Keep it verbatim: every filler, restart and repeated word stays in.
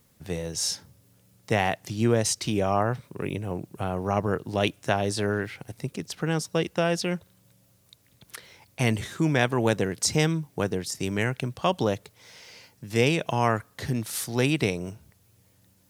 Viz, that the U S T R, or, you know, uh, Robert Lighthizer, I think it's pronounced Lighthizer, and whomever, whether it's him, whether it's the American public, they are conflating